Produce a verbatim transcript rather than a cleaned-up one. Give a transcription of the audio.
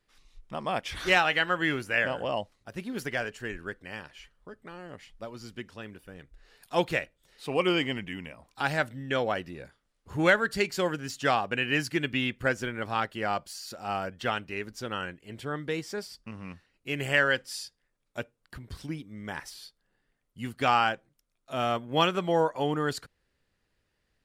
Not much. Yeah, like I remember he was there. Not well. I think he was the guy that traded Rick Nash. Rick Nash. That was his big claim to fame. Okay. So what are they going to do now? I have no idea. Whoever takes over this job, and it is going to be president of Hockey Ops, uh, John Davidson, on an interim basis, mm-hmm. inherits a complete mess. You've got uh, one of the more onerous